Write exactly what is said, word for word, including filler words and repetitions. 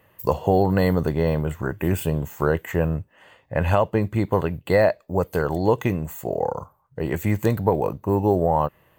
The whole name of the game is reducing friction and helping people to get what they're looking for. If you think about what Google wants,